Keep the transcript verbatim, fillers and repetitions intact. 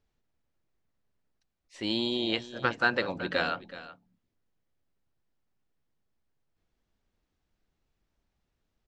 Sí, es bastante complicado.